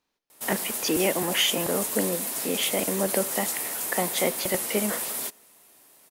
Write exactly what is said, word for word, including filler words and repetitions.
amfitiye umushinga wo kunyigisha imodoka akanshakira permis